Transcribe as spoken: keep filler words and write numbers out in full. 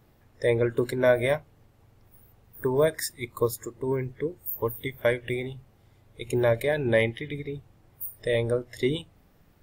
तो angle two कितना आ गया to x equals to two into forty five degree, ये कितना आ गया नाइन्टी डिग्री। तो एंगल थ्री